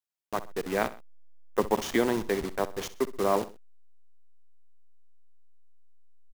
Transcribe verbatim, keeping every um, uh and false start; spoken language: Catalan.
bacterià proporciona integritat estructural